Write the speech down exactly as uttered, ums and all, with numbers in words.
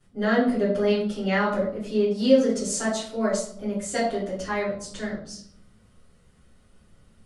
None could have blamed King Albert if he had yielded to such force and accepted the tyrant's terms.